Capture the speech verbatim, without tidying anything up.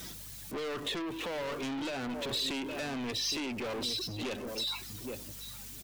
We're too far inland to see any seagulls yet.